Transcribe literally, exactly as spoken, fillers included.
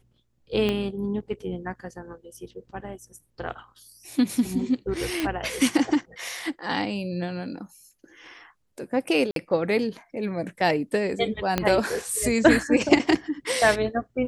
El niño que tiene en la casa no le sirve para esos trabajos. Son muy duros para eso. Ay, no, no, no. Toca que le cobre el, el mercadito de vez en El cuando. mercadito, Sí, ¿cierto? sí, sí. También opino